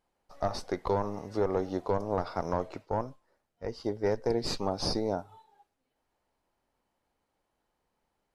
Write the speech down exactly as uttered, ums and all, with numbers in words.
αστικών βιολογικών λαχανόκηπων έχει ιδιαίτερη σημασία.